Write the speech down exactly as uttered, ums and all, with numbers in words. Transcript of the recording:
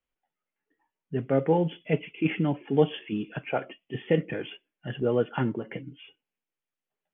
The Burbald's educational philosophy attracted Dissenters as well as Anglicans.